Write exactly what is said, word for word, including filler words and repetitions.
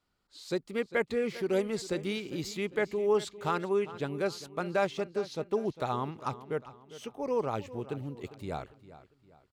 سٔتمہِ پیٚٹھٕ شُراہِمہِ صٔدی عیٖسوی پیٚٹھٕ اوس خانواہٕچ جنٛگس پنداہ شیتھ تہٕ ستوۄہ تام اتھ پیٚٹھ سکورور راجپوتن ہُنٛد اِختیار۔